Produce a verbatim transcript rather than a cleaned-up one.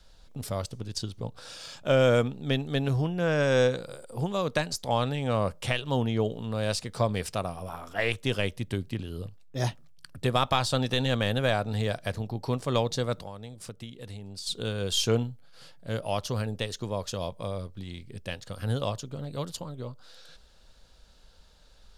den første på det tidspunkt. Øh, men men hun, øh, hun var jo dansk dronning og Kalmarunionen, og jeg skal komme efter dig, og var rigtig, rigtig dygtig leder. Ja. Det var bare sådan i den her mandeverden her, at hun kunne kun få lov til at være dronning, fordi at hendes øh, søn, øh, Otto, han en dag skulle vokse op og blive dansk. Han hed Otto, gjorde han ikke? Jo, det tror jeg, han gjorde.